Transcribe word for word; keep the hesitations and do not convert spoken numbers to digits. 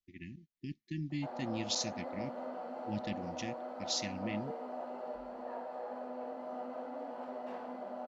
Negre pot també tenyir-se de groc o ataronjat parcialment.